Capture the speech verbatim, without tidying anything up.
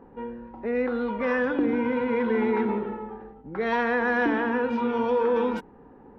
الجميل الجازوس